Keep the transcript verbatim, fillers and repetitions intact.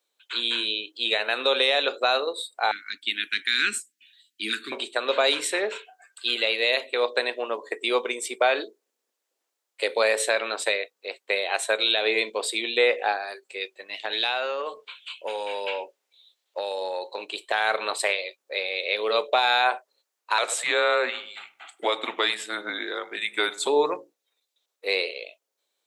y, y ganándole a los dados a, a quien atacás, y vas conquistando países, y la idea es que vos tenés un objetivo principal, que puede ser, no sé, este, hacerle la vida imposible al que tenés al lado, o, o conquistar, no sé, eh, Europa, Asia y cuatro países de América del Sur, eh,